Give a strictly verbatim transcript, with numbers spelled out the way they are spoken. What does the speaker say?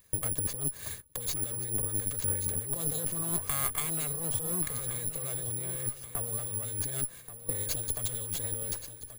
Atención, pues dar una importante precedente. Vengo al teléfono a Ana Rojo, que es la directora de Unieve Abogados Valencia, eh, es el despacho que ha conseguido